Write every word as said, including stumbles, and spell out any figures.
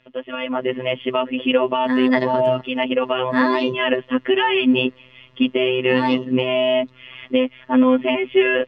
私は今ですね、芝生広場という大きな広場の周りにある桜園に来ているんですね。で、あの、先週、